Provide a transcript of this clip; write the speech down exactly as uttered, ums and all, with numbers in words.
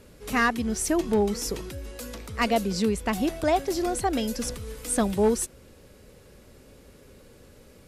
cabe no seu bolso. A Gabiju está repleta de lançamentos. São bolsas